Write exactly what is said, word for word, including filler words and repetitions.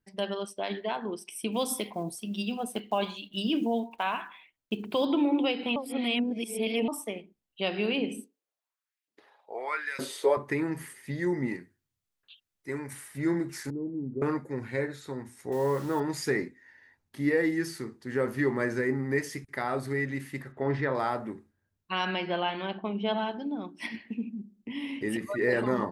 da velocidade da luz, que se você conseguir, você pode ir e voltar e todo mundo vai ter os lembros de ser você. Já viu isso? Olha só, tem um filme, tem um filme que, se não me engano, com Harrison Ford, não, não sei, que é isso, tu já viu, mas aí nesse caso ele fica congelado. Ah, mas lá não é congelado, não. Se Ele, fi- você é, não,